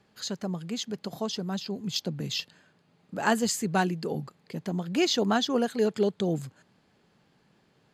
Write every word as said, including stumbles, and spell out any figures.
כשאתה מרגיש בתוכו שמשהו משתבש. ואז יש סיבה לדאוג, כי אתה מרגיש שמשהו הולך להיות לא טוב.